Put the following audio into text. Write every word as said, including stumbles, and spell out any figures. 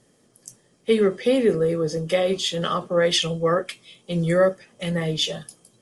He repeatedly was engaged in operational work in Europe and Asia.